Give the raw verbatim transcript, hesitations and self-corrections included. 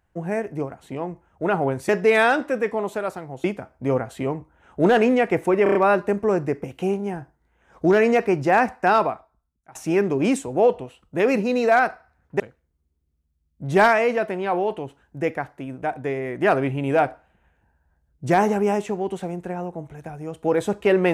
mujer de oración, una jovencita de antes de conocer a San Josita, de oración, una niña que fue llevada al templo desde pequeña, una niña que ya estaba haciendo, hizo votos de virginidad. De, ya ella tenía votos de castidad, de, ya, de virginidad. Ya ella había hecho votos, se había entregado completa a Dios. Por eso es que el mensaje